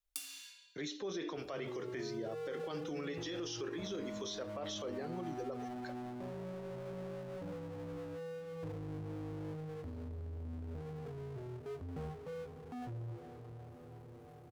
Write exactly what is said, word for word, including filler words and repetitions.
Rispose con pari cortesia, per quanto un leggero sorriso gli fosse apparso agli angoli della bocca.